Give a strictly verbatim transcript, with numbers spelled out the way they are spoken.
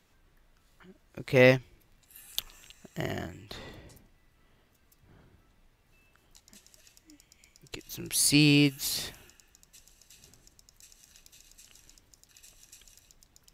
Okay. And get some seeds.